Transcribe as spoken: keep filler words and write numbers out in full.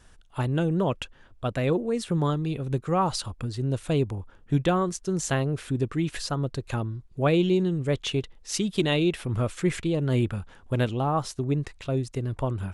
I know not, but they always remind me of the grasshoppers in the fable, who danced and sang through the brief summer to come, wailing and wretched, seeking aid from her thriftier neighbour, when at last the winter closed in upon her.